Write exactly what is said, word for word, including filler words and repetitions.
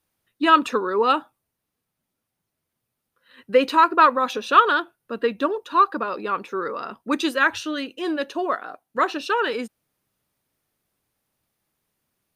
Yom Teruah. They talk about Rosh Hashanah, but they don't talk about Yom Teruah, which is actually in the Torah. Rosh Hashanah is